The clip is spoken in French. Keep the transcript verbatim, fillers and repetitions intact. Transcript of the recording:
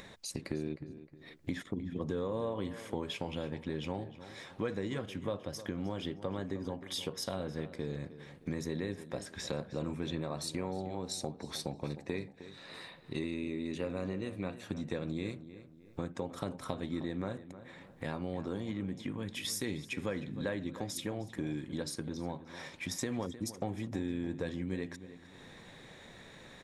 C'est que il faut vivre dehors, il faut échanger avec les gens. Ouais, d'ailleurs, tu vois, parce que moi, j'ai pas mal d'exemples sur ça avec euh, mes élèves, parce que ça, la nouvelle génération, cent pour cent connectée. Et j'avais un élève mercredi dernier, on était en train de travailler les maths, et à un moment donné, il me dit, ouais, tu sais, tu vois, il- là, il est conscient qu'il a ce besoin. Tu sais, moi, j'ai juste envie de d'allumer